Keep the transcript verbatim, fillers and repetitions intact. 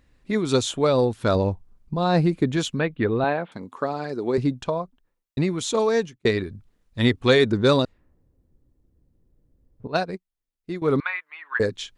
He was a swell fellow. My, he could just make you laugh and cry the way he'd talk, and he was so educated, and he played the villain. Laddie, he would have made me rich.